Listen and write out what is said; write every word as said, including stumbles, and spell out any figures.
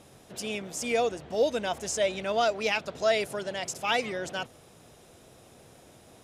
Team C E O that's bold enough to say, you know what, we have to play for the next five years, not